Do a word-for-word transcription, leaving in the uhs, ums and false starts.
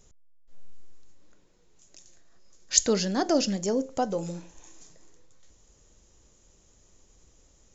что жена должна делать по дому